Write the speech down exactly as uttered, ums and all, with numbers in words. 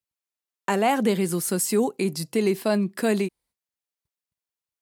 À l'ère des réseaux sociaux et du téléphone collé,